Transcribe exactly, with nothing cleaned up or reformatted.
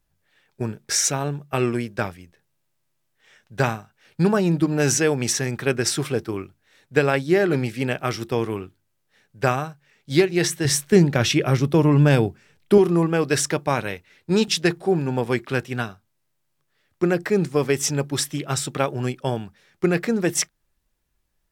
Un psalm al lui David. Da, numai în Dumnezeu mi se încrede sufletul, de la El îmi vine ajutorul. Da, El este stânca și ajutorul meu, turnul meu de scăpare, nici de cum nu mă voi clătina. Până când vă veți năpusti asupra unui om? Până când veți